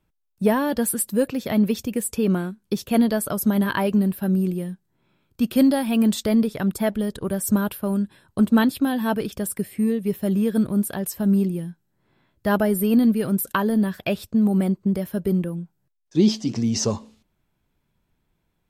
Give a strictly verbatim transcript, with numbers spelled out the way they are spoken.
Ja, das ist wirklich ein wichtiges Thema. Ich kenne das aus meiner eigenen Familie. Die Kinder hängen ständig am Tablet oder Smartphone und manchmal habe ich das Gefühl, wir verlieren uns als Familie. Dabei sehnen wir uns alle nach echten Momenten der Verbindung. Richtig, Lisa.